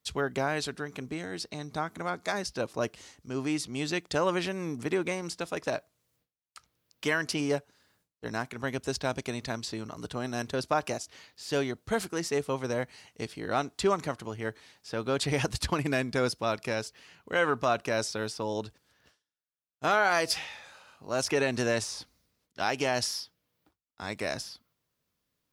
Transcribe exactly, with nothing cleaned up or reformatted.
It's where guys are drinking beers and talking about guy stuff like movies, music, television, video games, stuff like that. Guarantee you, they're not going to bring up this topic anytime soon on the twenty-nine Toast Podcast. So you're perfectly safe over there if you're un- too uncomfortable here. So go check out the twenty-nine Toast Podcast, wherever podcasts are sold. All right, let's get into this. I guess. I guess.